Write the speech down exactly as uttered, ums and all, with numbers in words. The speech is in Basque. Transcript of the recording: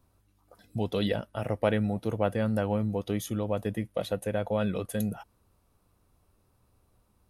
Botoia arroparen mutur batean dagoen botoi-zulo batetik pasatzerakoan lotzen da.